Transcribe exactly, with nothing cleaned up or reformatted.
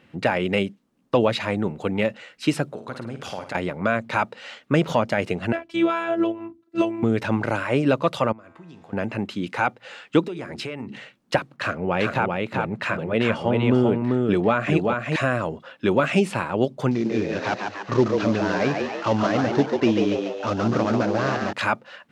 ใจในตัวชายหนุ่มคนนี้ชิซาโกะก็จะไม่พอใจอย่างมากครับไม่พอใจถึงขนาดที่ว่าลงลงมือทำร้ายแล้วก็ทรมานผู้หญิงคนนั้นทันทีครับยกตัวอย่างเช่นจับขังไว้ครับไว้ขังขังไว้ในห้องมืดหรือว่าให้ว่าให้ข้าวหรือว่าให้สาวกคนอื่นๆนะครับรุมทำร้ายเอาไม้มาทุบตีเอาน้ำร้อนมาราดนะครับ